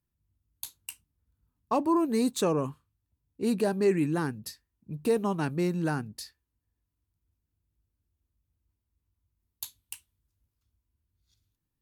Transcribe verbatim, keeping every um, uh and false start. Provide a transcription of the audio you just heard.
Ọ bụrụ na ị chọrọ ịga Maryland nke nọ na mainland,